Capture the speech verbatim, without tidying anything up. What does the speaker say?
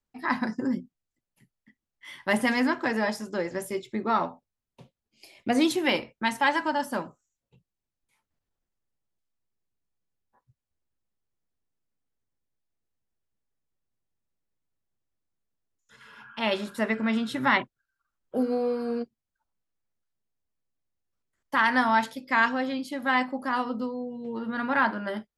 Cara, vai ser a mesma coisa, eu acho, os dois. Vai ser, tipo, igual. Mas a gente vê. Mas faz a cotação. É, a gente precisa ver como a gente vai. O... Tá, não, acho que carro a gente vai com o carro do, do meu namorado, né?